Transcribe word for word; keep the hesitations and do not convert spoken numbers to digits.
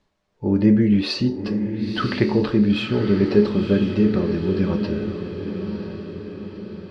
Au début du site, toutes les contributions devaient être validées par des modérateurs.